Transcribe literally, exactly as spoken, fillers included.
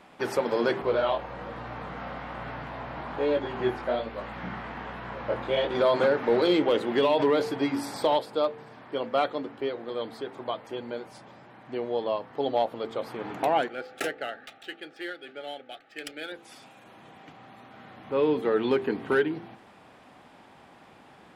Get some of the liquid out. And it gets kind of a, a candied on there. But anyways, we'll get all the rest of these sauced up. Get them back on the pit. We're going to let them sit for about ten minutes. Then we'll uh, pull them off and let y'all see them again. All right, let's check our chickens here. They've been on about ten minutes. Those are looking pretty.